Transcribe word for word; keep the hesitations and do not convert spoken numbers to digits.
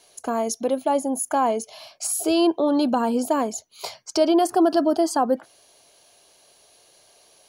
skies, butterflies in skies, seen only by his eyes. Steadiness का मतलब होता है साबित